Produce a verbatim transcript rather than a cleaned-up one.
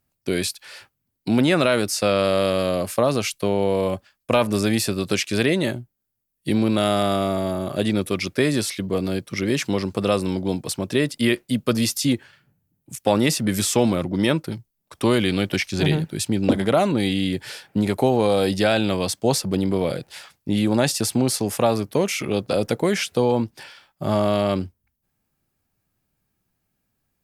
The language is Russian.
То есть мне нравится фраза, что правда зависит от точки зрения, и мы на один и тот же тезис, либо на эту же вещь можем под разным углом посмотреть и, и подвести вполне себе весомые аргументы к той или иной точке зрения. Uh-huh. То есть мир многогранный, и никакого идеального способа не бывает. И у Насти смысл фразы тот, такой, что... Э,